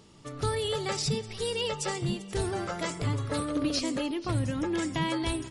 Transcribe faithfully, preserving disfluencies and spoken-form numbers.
কৈলাসে ফিরে চলে তো কাঠা বিষাদের বরণ ডালায়।